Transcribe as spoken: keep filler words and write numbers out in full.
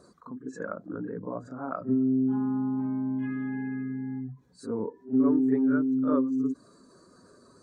komplicerat, men det är bara så här. Så långfingret överst